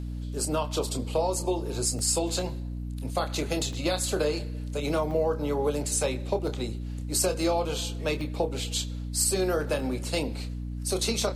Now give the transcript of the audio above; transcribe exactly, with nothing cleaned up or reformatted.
is not just implausible, it is insulting. In fact, you hinted yesterday that you know more than you were willing to say publicly. You said the audit may be published sooner than we think. So Taoiseach,